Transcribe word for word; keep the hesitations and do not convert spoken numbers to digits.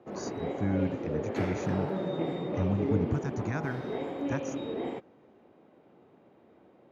food and education. And when you, when you put that together, that's